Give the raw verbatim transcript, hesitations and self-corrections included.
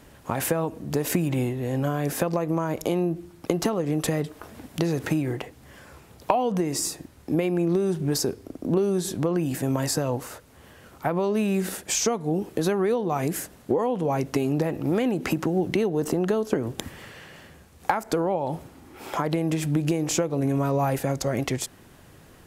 I felt defeated, and I felt like my in intelligence had disappeared. All this made me lose, lose belief in myself. I believe struggle is a real life, worldwide thing that many people deal with and go through. After all, I didn't just begin struggling in my life after I entered